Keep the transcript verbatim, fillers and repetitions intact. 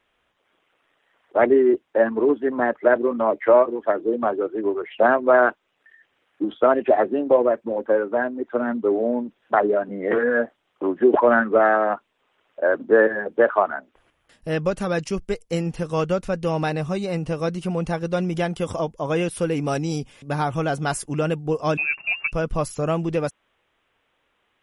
ولی امروز این مطلب رو ناچار رو فضای مجازی گذاشتم و دوستانی که از این بابت معترضن میتونن به اون بیانیه رجوع کنن و بخوانند. با توجه به انتقادات و دامنه های انتقادی که منتقدان میگن که آقای سلیمانی به هر حال از مسئولان پای پاسداران بوده و